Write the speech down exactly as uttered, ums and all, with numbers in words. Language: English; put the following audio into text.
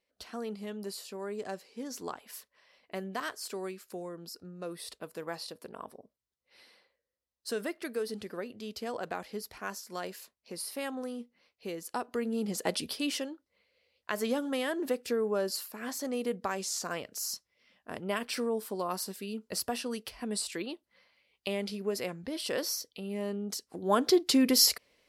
telling him the story of his life, and that story forms most of the rest of the novel. So Victor goes into great detail about his past life, his family, his upbringing, his education. As a young man, Victor was fascinated by science, uh, natural philosophy, especially chemistry, and he was ambitious and wanted to discover